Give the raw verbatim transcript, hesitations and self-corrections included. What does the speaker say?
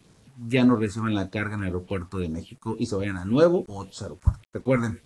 ya no reciban la carga en el aeropuerto de México y se vayan a Nuevo u otros aeropuertos. Recuerden,